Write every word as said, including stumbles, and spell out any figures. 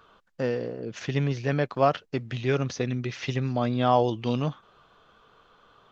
E, film izlemek var. E, biliyorum senin bir film manyağı olduğunu.